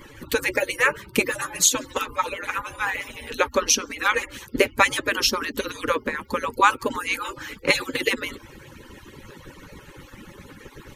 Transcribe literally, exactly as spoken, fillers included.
productos de calidad que cada vez son más valorados en los consumidores de España, pero sobre todo europeos, con lo cual, como digo, es un elemento